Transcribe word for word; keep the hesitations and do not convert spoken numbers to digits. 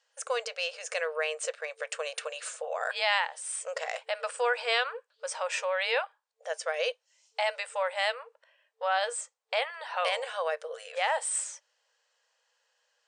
It's going to be who's going to reign supreme for twenty twenty-four. Yes. Okay. And before him was Hoshoryu. That's right. And before him was Enho. Enho, I believe. Yes.